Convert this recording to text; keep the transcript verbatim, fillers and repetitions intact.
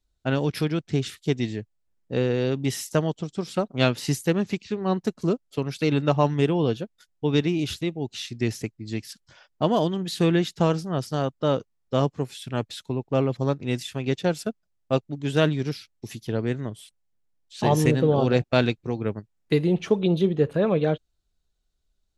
Hani o çocuğu teşvik edici e, bir sistem oturtursam, yani sistemin fikri mantıklı. Sonuçta elinde ham veri olacak. O veriyi işleyip o kişiyi destekleyeceksin. Ama onun bir söyleyiş tarzını aslında, hatta daha profesyonel psikologlarla falan iletişime geçersen, bak bu güzel yürür bu fikir, haberin olsun. Se- Anladım Senin o abi. rehberlik programın. Dediğin çok ince bir detay ama gerçekten